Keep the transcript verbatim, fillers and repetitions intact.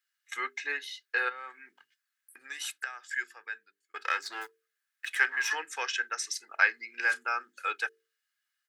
wirklich ähm, nicht dafür verwendet wird. Also ich könnte mir schon vorstellen, dass es in einigen Ländern äh, der